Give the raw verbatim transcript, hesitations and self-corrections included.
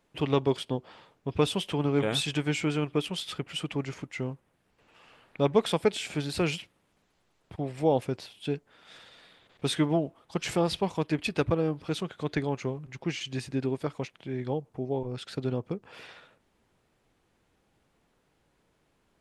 autour de la boxe, non. Ma passion se tournerait, Ok. si je devais choisir une passion, ce serait plus autour du foot, tu vois. La boxe, en fait, je faisais ça juste pour voir, en fait, tu sais. Parce que bon, quand tu fais un sport quand t'es petit, t'as pas la même pression que quand t'es grand, tu vois. Du coup, j'ai décidé de refaire quand j'étais grand pour voir euh, ce que ça donnait un peu.